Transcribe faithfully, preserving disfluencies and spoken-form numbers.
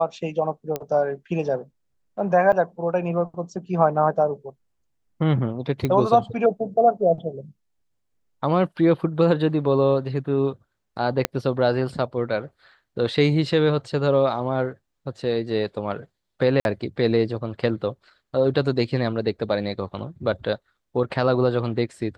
আবার সেই জনপ্রিয়তা ফিরে যাবে। কারণ দেখা যাক, পুরোটাই নির্ভর করছে কি হয় না হয় তার উপর। হুম হুম, এটা ঠিক তো বলছো বলছেন তোমার আসলে। প্রিয় ফুটবলার কে আসলে? আমার প্রিয় ফুটবলার যদি বলো, যেহেতু আহ, দেখতেছো ব্রাজিল সাপোর্টার, তো সেই হিসেবে হচ্ছে ধরো আমার হচ্ছে এই যে তোমার পেলে আর কি। পেলে যখন খেলতো, আহ, ওইটা তো দেখিনি, আমরা দেখতে পারিনি কখনো, বাট ওর খেলাগুলো যখন দেখছি